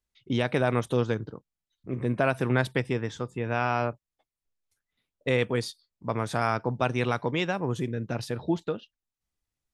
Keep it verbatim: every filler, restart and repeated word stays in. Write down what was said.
y ya quedarnos todos dentro. Intentar hacer una especie de sociedad, eh, pues vamos a compartir la comida, vamos a intentar ser justos